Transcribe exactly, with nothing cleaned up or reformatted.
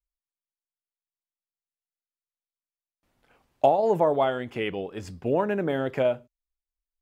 All of our wiring cable is born in America,